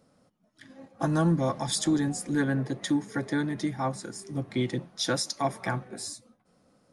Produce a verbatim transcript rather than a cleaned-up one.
A number of students live in the two fraternity houses located just off campus.